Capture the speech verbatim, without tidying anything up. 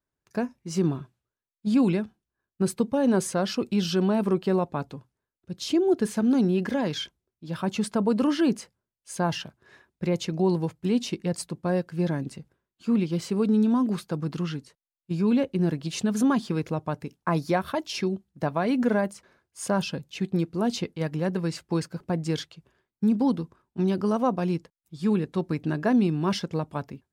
Зима. Юля, наступая на Сашу и сжимая в руке лопату. «Почему ты со мной не играешь? Я хочу с тобой дружить!» Саша, пряча голову в плечи и отступая к веранде. «Юля, я сегодня не могу с тобой дружить». Юля энергично взмахивает лопатой. «А я хочу! Давай играть!» Саша, чуть не плача и оглядываясь в поисках поддержки. «Не буду, у меня голова болит». Юля топает ногами и машет лопатой.